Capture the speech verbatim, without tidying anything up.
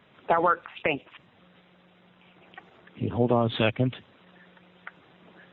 That works. Thanks. Okay, hold on a second.